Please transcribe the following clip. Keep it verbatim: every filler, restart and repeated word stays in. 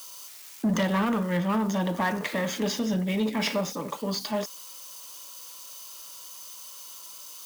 Der Llano River und seine beiden Quellflüsse sind wenig erschlossen und großteils